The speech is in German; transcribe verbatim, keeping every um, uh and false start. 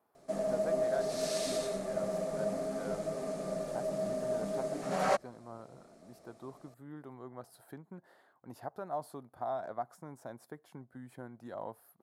Da fällt mir gar nicht erst, wenn, äh, ich weiß nicht, ich bin in der Stadtbibliothek dann immer nicht da durchgewühlt, um irgendwas zu finden. Und ich habe dann auch so ein paar erwachsenen Science-Fiction-Büchern, die auf